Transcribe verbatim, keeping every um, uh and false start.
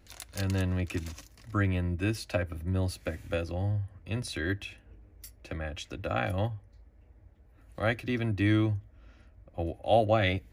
And then we could bring in this type of mil-spec bezel insert to match the dial. Or I could even do a all white